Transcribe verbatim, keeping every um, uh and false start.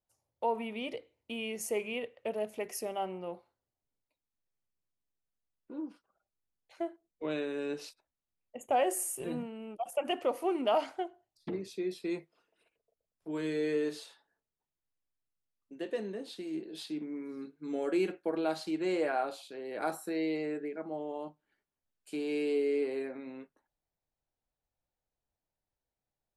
o vivir y seguir reflexionando. Uf, pues Esta es eh, mm, bastante profunda. sí, sí, sí. Pues depende si, si morir por las ideas eh, hace, digamos, que, mm,